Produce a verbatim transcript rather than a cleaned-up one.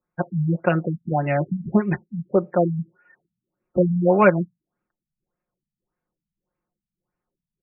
Bastante extraña eso. Total. Pero bueno,